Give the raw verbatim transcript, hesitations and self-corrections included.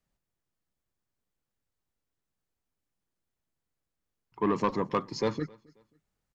كل فترة بتقعد تسافر؟